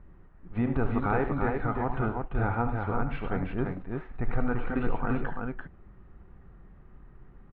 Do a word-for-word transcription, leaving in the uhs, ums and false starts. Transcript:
Wem das Reiben der Karotte per Hand zu anstrengend ist, der kann natürlich auch eine